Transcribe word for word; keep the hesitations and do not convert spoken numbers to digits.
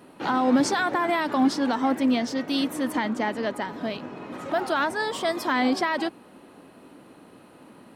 呃，我们是澳大利亚公司，然后今年是第一次参加这个展会。我们主要是宣传一下就